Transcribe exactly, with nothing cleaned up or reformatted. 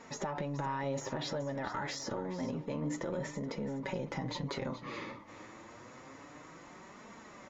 stopping by, especially when there are so many things to listen to and pay attention to.